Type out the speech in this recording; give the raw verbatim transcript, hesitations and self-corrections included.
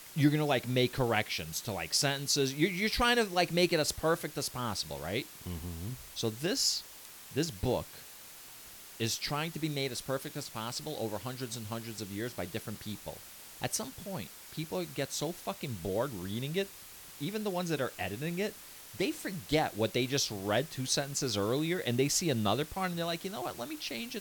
you're going to, like, make corrections to, like, sentences. You're, you're trying to, like, make it as perfect as possible, right? Mm-hmm. So this this book is trying to be made as perfect as possible over hundreds and hundreds of years by different people. At some point, people get so fucking bored reading it, even the ones that are editing it, they forget what they just read two sentences earlier, and they see another part, and they're like, you know what, let me change it